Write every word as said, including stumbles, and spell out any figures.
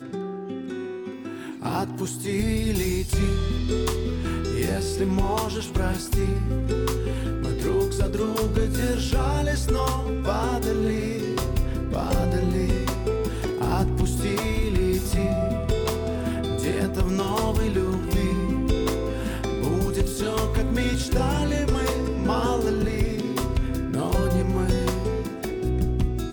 Отпусти и лети, если можешь, прости. Мы друг за друга держались, но падали, падали. Отпусти и лети, где-то в новой любви будет все, как мечтали мы, мало ли, но не мы.